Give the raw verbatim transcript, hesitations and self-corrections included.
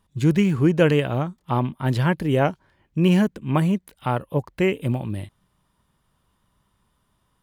ᱡᱩᱫᱤ ᱦᱩᱭ ᱫᱟᱲᱮᱭᱟᱜᱼᱟ, ᱟᱢ ᱟᱡᱷᱟᱴ ᱨᱮᱭᱟᱜ ᱱᱤᱦᱟᱹᱛ ᱢᱟᱹᱦᱤᱛ ᱟᱨ ᱚᱠᱛᱮ ᱮᱢᱚᱜ ᱢᱮ ᱾